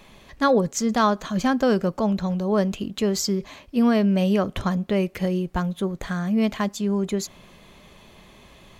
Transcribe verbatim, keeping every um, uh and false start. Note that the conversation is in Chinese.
那我知道好像都有一个共同的问题，就是因为没有团队可以帮助他，因为他几乎就是